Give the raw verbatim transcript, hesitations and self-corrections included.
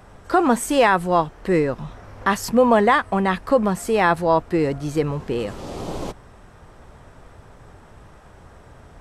Commencer à avoir peur. À ce moment-là, on a commencé à avoir peur, disait mon père.